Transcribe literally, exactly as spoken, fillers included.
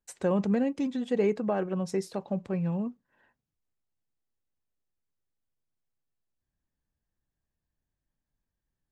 Então, eu também não entendi direito, Bárbara. Não sei se tu acompanhou.